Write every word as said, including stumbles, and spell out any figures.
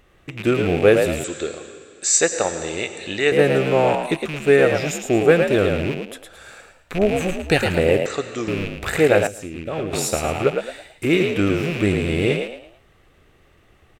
de mauvaises odeurs. Cette année, l'événement est ouvert jusqu'au vingt et un août pour vous permettre de vous prélasser dans le sable et de vous baigner